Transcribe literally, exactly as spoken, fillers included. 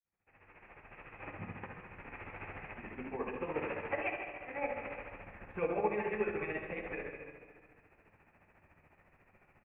Just a little bit. Okay, I'm in. So what we're going to do is we're going to take this